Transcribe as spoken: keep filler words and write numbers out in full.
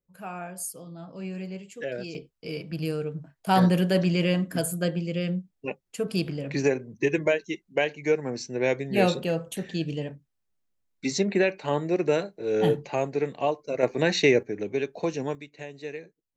Kars ona. O yöreleri çok Evet. iyi e, biliyorum. Evet. Tandırı da bilirim, kazı da bilirim. Çok iyi bilirim. Güzel. Dedim belki belki görmemişsindir veya Yok bilmiyorsun. yok, çok iyi bilirim. Bizimkiler tandırda Heh, e, tandırın alt tarafına şey yapıyorlar. Böyle kocaman bir tencere